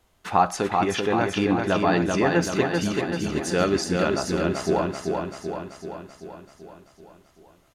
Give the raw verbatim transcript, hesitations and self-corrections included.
Fahrzeughersteller gehen mittlerweile sehr restriktiv ihre Service-Niederlassungen vor.